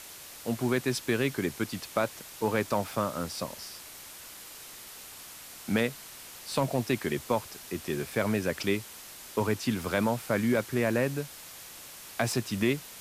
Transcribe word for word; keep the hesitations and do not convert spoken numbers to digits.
On pouvait espérer que les petites pattes auraient enfin un sens. Mais, sans compter que les portes étaient fermées à clé, aurait-il vraiment fallu appeler à l'aide? À cette idée,